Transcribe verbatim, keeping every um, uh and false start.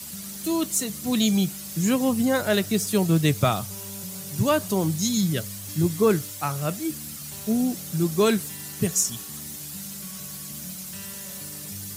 toute cette polémique, je reviens à la question de départ. Doit-on dire le golfe arabique ou le golfe persique?